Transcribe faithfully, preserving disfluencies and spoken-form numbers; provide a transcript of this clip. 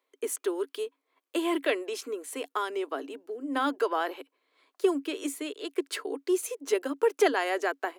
Store کے air conditioning سے آنے والی بو ناگوار ہے کیونکہ اسے ایک چھوٹی سی جگہ پر چلایا جاتا ہے۔